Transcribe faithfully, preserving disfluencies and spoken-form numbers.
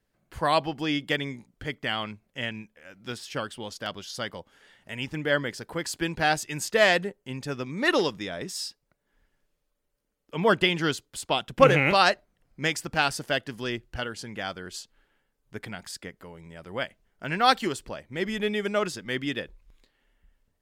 probably getting picked down, and the Sharks will establish a cycle. And Ethan Bear makes a quick spin pass instead into the middle of the ice. A more dangerous spot to put mm-hmm. it, but makes the pass effectively. Pettersson gathers. The Canucks get going the other way. An innocuous play. Maybe you didn't even notice it. Maybe you did.